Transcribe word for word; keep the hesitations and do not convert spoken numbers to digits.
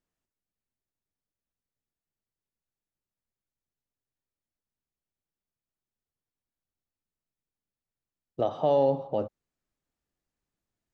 然后我